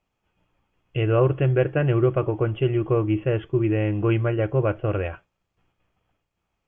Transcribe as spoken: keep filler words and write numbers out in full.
Edo aurten bertan Europako Kontseiluko Giza Eskubideen Goi Mailako Batzordea.